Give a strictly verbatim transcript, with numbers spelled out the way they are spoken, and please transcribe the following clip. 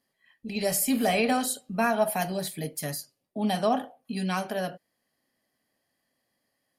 L'irascible Eros va agafar dues fletxes, una d'or i una altra de plata.